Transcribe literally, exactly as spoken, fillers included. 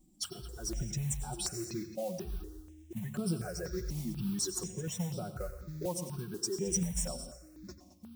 as it contains absolutely all data. Because it has everything, you can use it for personal backup or for pivot tables in Excel.